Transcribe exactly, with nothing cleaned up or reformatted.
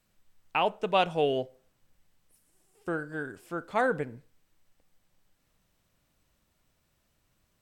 out the butthole for for carbon.